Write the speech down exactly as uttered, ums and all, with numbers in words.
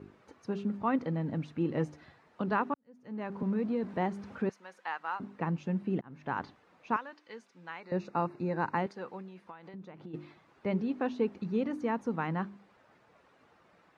zwischen FreundInnen im Spiel ist. Und davon ist in der Komödie Best Christmas Ever ganz schön viel am Start. Charlotte ist neidisch auf ihre alte Uni-Freundin Jackie, denn die verschickt jedes Jahr zu Weihnachten